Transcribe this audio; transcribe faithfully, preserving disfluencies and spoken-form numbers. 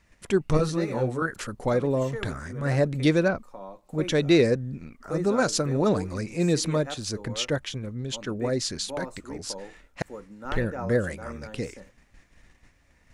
After puzzling over it for quite a long time, I had to give it up, which I did, the less unwillingly, inasmuch as the construction of Mister Weiss's spectacles had apparent bearing on the cave.